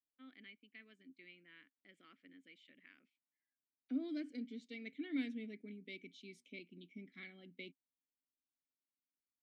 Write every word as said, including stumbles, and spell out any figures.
and I think I wasn't doing that as often as I should have. Oh, that's interesting. That kinda reminds me of, like, when you bake a cheesecake and you can kinda, like, bake